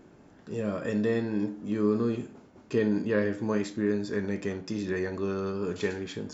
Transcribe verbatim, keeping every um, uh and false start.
ya and then you know you can ya have more experience and I can teach the younger generations